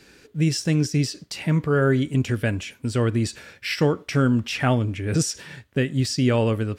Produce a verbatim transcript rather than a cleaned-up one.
these things, these temporary interventions or these short-term challenges that you see all over the